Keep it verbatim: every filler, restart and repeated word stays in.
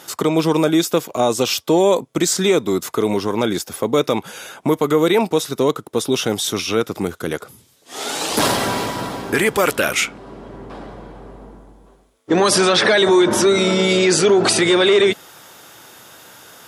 в Крыму журналистов, а за что преследуют в Крыму журналистов. Об этом мы поговорим после того, как послушаем сюжет от моих коллег. Репортаж. Эмоции зашкаливают из рук Сергея Валерьевича.